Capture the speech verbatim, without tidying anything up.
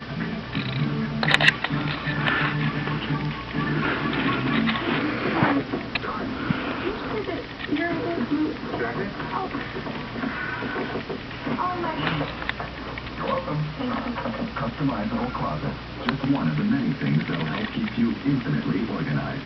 You're welcome. Customizable closet. Just one of the many things that'll help keep you infinitely organized.